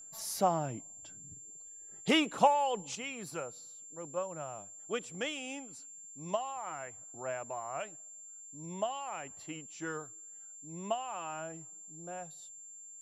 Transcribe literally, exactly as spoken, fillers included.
sight. He called Jesus Rabboni, which means my rabbi, my teacher, my master.